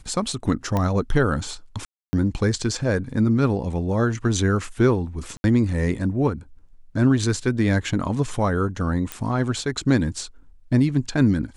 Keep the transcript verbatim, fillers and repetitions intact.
Subsequent trial at Paris, a fireman placed his head in the middle of a large brazier filled with flaming hay and wood, and resisted the action of the fire during five or six minutes, and even ten minutes.